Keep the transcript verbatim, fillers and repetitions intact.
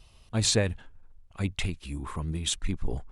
I said, I'd take you from these people.